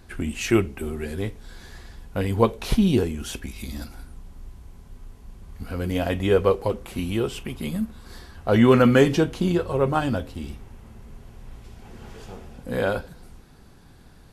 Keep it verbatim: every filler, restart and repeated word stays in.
which we should do really. I mean, what key are you speaking in? You have any idea about what key you're speaking in? Are you in a major key or a minor key? Yeah.